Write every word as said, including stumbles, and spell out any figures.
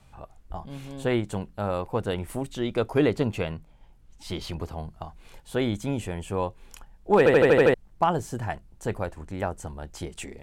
啊、哦嗯，所以总呃或者你扶植一个傀儡政权也行不通啊、哦。所以经济学人说，为巴勒斯坦这块土地要怎么解决